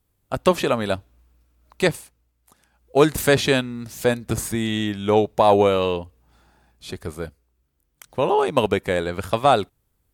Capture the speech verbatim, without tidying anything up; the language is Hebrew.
הטוב של המילה. כיף. old fashion, fantasy, low power, שכזה. כבר לא רואים הרבה כאלה, וחבל.